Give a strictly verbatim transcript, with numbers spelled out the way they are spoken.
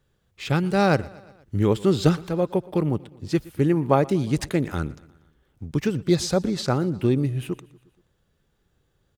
شاندار! مےٚ اوس نہٕ زانٛہہ توقع کوٚرمت ز فلم واتہ یتھ کٔنۍ انٛد۔ بہٕ چھس بے صبری سان دویمہ حصک